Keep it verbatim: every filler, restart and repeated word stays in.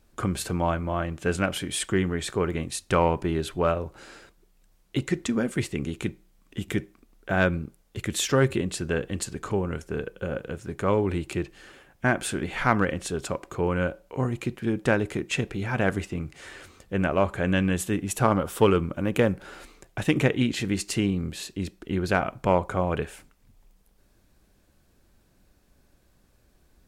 comes to my mind. There's an absolute screamer he scored against Derby as well. He could do everything. He could he could um, he could stroke it into the into the corner of the uh, of the goal. He could absolutely hammer it into the top corner, or he could do a delicate chip. He had everything in that locker. And then there's the, his time at Fulham. And again, I think at each of his teams, he's, he was at bar Cardiff.